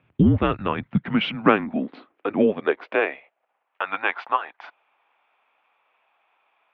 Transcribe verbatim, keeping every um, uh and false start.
All that night the commission wrangled, and all the next day, and the next night.